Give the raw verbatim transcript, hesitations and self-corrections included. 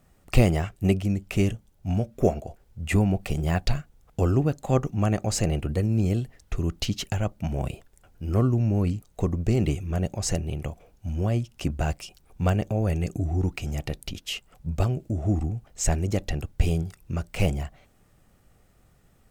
Kenya ne gin ker mokwongo Jomo Kenyatta, oluwe kod mane osenindo Daniel Toroitich Arap Moi, nolu Moi kod bende mane osenindo Mwai Kibaki mane owene Uhuru Kenyatta tich. Bang' Uhuru, sani jatend piny ma Kenya